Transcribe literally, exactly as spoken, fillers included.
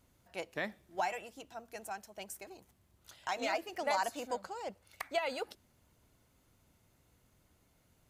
Okay. Why don't you keep pumpkins on till Thanksgiving? I mean, yeah, I think a lot of people true. could. Yeah, you